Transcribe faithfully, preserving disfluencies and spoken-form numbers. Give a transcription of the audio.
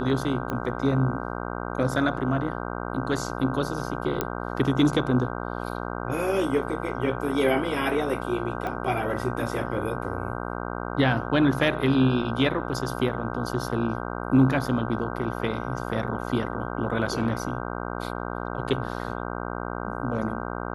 estudios y competí en, cuando estaba en la primaria, en, cos, en cosas así que, que te tienes que aprender. Ah, yo, que, que, yo te llevé a mi área de química para ver si te hacía perder, pero no. Ya, bueno, el, fer, el hierro pues es fierro, entonces el, nunca se me olvidó que el fe es ferro, fierro, lo relacioné así. Ok, bueno.